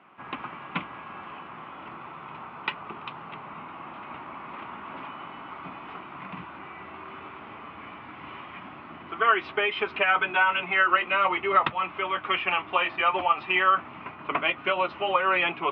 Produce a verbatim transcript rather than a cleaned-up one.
It's a very spacious cabin down in here. Right now we do have one filler cushion in place. The other one's here to make fill this full area into a